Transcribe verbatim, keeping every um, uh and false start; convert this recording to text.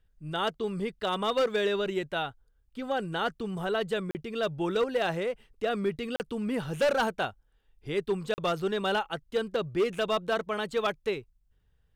ना तुम्ही कामावर वेळेवर येता किंवा ना तुम्हाला ज्या मीटिंगला बोलावले आहे त्या मीटिंगला तुम्ही हजर राहता हे तुमच्या बाजूने मला अत्यंत बेजबाबदारपणाचे वाटते.